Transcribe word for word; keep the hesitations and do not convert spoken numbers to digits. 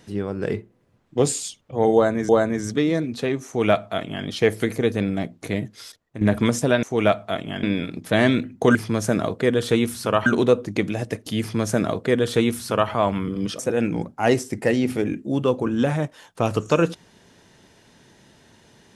دي ولا ايه؟ بص، هو نس- هو نسبيا شايفه لا، يعني شايف فكرة انك انك مثلا فو لا يعني فاهم كل مثلا او كده، شايف صراحة الأوضة تجيب لها تكييف مثلا او كده، شايف صراحة مش مثلا عايز تكيف الأوضة كلها فهتضطر